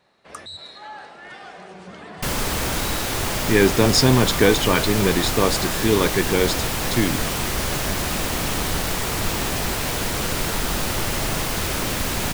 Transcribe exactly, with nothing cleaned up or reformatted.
He has done so much ghostwriting that he starts to feel like a ghost too.